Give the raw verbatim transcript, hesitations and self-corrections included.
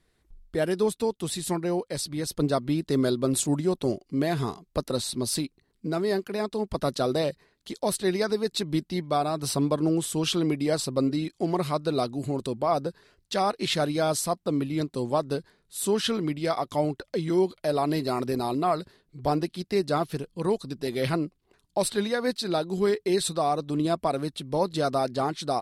ਪਿਆਰੇ ਦੋਸਤੋ, ਤੁਸੀਂ ਸੁਣ ਰਹੇ ਹੋ ਐਸ ਬੀ ਐਸ ਪੰਜਾਬੀ ਤੇ ਮੈਲਬਨ ਸਟੂਡੀਓ ਤੋਂ। ਮੈਂ ਹਾਂ ਪਤਰਸ ਮਸੀਹ। ਨਵੇਂ ਅੰਕੜਿਆਂ ਤੋਂ ਪਤਾ ਚੱਲਦਾ ਹੈ ਕਿ ਆਸਟ੍ਰੇਲੀਆ ਦੇ ਵਿੱਚ ਬੀਤੀ ਬਾਰਾਂ ਦਸੰਬਰ ਨੂੰ ਸੋਸ਼ਲ ਮੀਡੀਆ ਸੰਬੰਧੀ ਉਮਰ ਹੱਦ ਲਾਗੂ ਹੋਣ ਤੋਂ ਬਾਅਦ ਚਾਰ ਇਸ਼ਾਰੀਆ ਸੱਤ ਮਿਲੀਅਨ ਤੋਂ ਵੱਧ ਸੋਸ਼ਲ ਮੀਡੀਆ ਅਕਾਊਂਟ ਅਯੋਗ ਐਲਾਨੇ ਜਾਣ ਦੇ ਨਾਲ ਨਾਲ ਬੰਦ ਕੀਤੇ ਜਾਂ ਫਿਰ ਰੋਕ ਦਿੱਤੇ ਗਏ ਹਨ। ਆਸਟ੍ਰੇਲੀਆ ਵਿੱਚ ਲਾਗੂ ਹੋਏ ਇਹ ਸੁਧਾਰ ਦੁਨੀਆ ਭਰ ਵਿੱਚ ਬਹੁਤ ਜ਼ਿਆਦਾ ਜਾਂਚ ਦਾ